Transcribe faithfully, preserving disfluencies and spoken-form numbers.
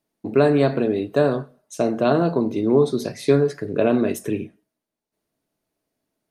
Con un plan ya premeditado, Santa Anna continuó sus acciones con gran maestría.